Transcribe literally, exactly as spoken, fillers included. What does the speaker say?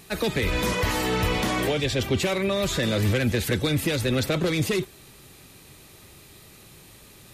COPE. Puedes escucharnos en las diferentes frecuencias de nuestra provincia y